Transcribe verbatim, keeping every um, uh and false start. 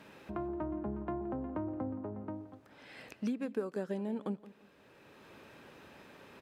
Liebe Bürgerinnen und